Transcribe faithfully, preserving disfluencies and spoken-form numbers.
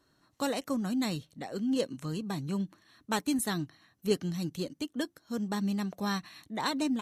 Có lẽ câu nói này đã ứng nghiệm với bà Nhung. Bà tin rằng việc hành thiện tích đức hơn ba mươi năm qua đã đem lại